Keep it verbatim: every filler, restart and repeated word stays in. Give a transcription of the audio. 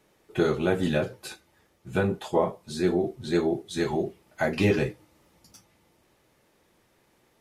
Docteur Lavillatte, vingt-trois, zéro zéro zéro à Guéret.